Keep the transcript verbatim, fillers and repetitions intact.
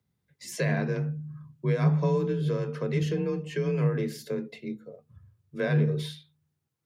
He said, "We uphold the traditional journalistic values".